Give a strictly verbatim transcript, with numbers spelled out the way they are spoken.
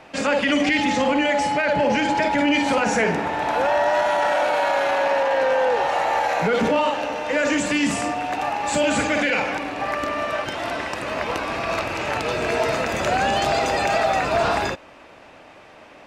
Qui nous quittent, ils sont venus exprès pour juste quelques minutes sur la scène. Le droit et la justice sont de ce côté-là.